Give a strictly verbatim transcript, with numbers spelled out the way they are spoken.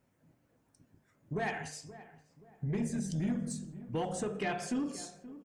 Where's Missus Luke's box of capsules?